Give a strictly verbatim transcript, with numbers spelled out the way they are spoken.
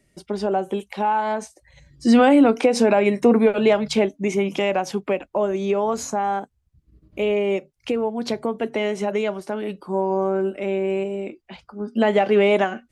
las personas del cast. Entonces yo me imagino que eso era bien turbio. Lea Michelle dice que era súper odiosa, eh, que hubo mucha competencia, digamos, también con eh, ay, ¿cómo es? Laya Rivera.